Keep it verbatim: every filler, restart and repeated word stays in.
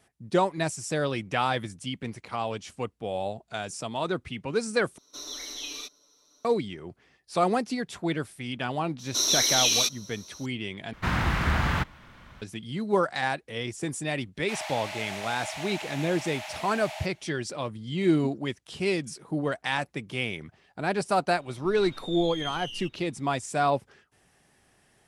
don't necessarily dive as deep into college football as some other people. This is their oh you. So I went to your Twitter feed and I wanted to just check out what you've been tweeting. And is that you were at a Cincinnati baseball game last week, and there's a ton of pictures of you with kids who were at the game. And I just thought that was really cool. You know, I have two kids myself.